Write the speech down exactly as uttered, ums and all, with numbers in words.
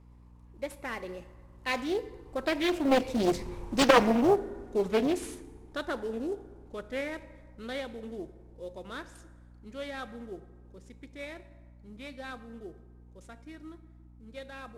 destade nge adi ko tagi fu mercure diga bungu ko venus tata bungu ko terre naya bungu o ko mars njoya bungu ko jupiter njega bungu ko saturne njeda